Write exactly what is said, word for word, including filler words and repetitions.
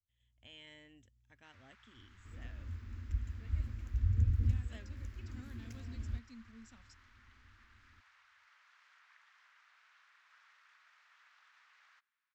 and I got lucky. So, yeah, that took a turn. I wasn't expecting police officers.